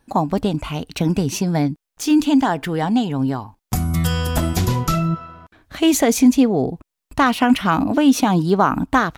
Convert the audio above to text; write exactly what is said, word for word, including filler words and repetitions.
广播电台整点新闻，今天的主要内容有：黑色星期五，大商场未像以往大